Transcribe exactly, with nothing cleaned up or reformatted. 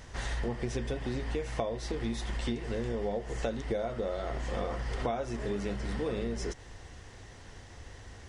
Uma percepção, inclusive, que é falsa, visto que, né, o álcool está ligado a, a quase trezentas doenças.